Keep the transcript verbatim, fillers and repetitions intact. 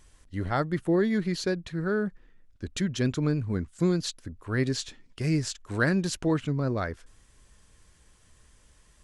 "You have before you," he said to her, "the two gentlemen who influenced the greatest, gayest, grandest portion of my life.